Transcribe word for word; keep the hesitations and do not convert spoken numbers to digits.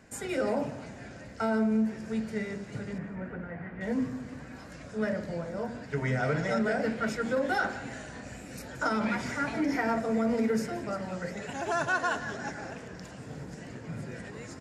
Seal, um, we could put in some liquid nitrogen, let it boil. Do we have anything and let the pressure build up. Um, I happen to have a one liter soap bottle over here.